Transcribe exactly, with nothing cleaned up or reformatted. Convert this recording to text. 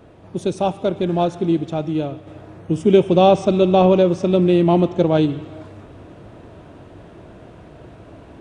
उसे साफ़ करके नमाज के लिए बिछा दिया। रसूल खुदा सल्लल्लाहु अलैहि वसल्लम ने इमामत करवाई।